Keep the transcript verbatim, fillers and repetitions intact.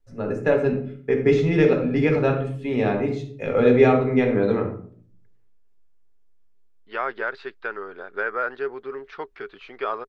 aslında. İstersen be- beşinci lige, lige kadar düşsün yani. Hiç e, öyle bir yardım gelmiyor değil mi? Ya gerçekten öyle ve bence bu durum çok kötü çünkü adam